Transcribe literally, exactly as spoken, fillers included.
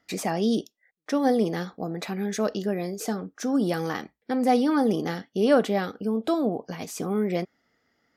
是小易。中文里呢，我们常常说一个人像猪一样懒，那么在英文里呢，也有这样用动物来形容人。